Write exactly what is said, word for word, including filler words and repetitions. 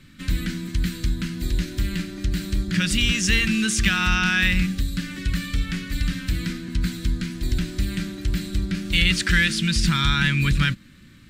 'Cause he's in the sky. It's Christmas time with my